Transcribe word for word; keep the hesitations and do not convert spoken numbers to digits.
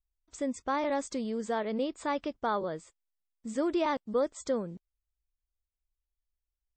inspire us to use our innate psychic powers. Zodiac Birthstone.